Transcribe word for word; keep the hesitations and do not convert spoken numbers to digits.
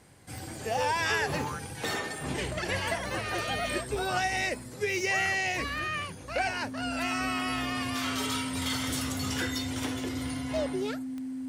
Courez! Fuyez! Ah, ah. Eh bien,